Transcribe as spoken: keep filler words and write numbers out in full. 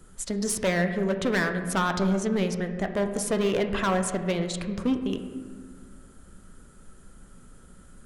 In despair, he looked around and saw to his amazement that both the city and palace had vanished completely.